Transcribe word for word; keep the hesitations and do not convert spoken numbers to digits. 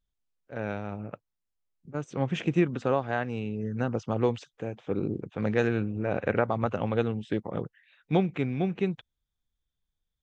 آه بس ما فيش كتير بصراحة يعني إن أنا بسمع لهم ستات في ال- في مجال ال- الراب عامة أو مجال الموسيقى أوي. ممكن ممكن